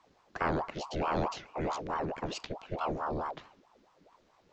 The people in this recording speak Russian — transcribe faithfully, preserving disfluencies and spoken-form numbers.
Как сделать из банковский перевод?